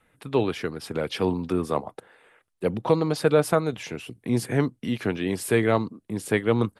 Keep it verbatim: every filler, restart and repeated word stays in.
dolaşıyor mesela çalındığı zaman. Ya bu konuda mesela sen ne düşünüyorsun? İns- Hem ilk önce Instagram Instagram'ın